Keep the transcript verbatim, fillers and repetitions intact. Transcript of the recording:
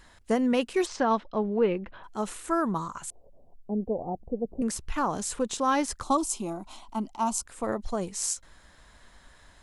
Then make yourself a wig of fir moss and go up to the king's palace, which lies close here, and ask for a place.